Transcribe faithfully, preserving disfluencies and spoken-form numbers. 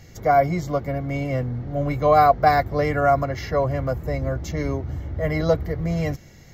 This guy, he's looking at me, and when we go out back later, I'm going to show him a thing or two. And he looked at me and